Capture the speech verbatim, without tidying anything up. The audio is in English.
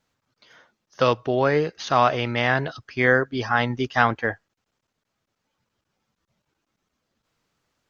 The boy saw a man appear behind the counter.